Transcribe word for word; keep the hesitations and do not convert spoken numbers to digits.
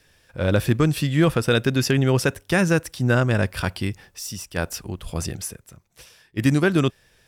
Euh, elle a fait bonne figure face à la tête de série numéro sept, Kasatkina, mais elle a craqué six quatre au troisième set. Et des nouvelles de notre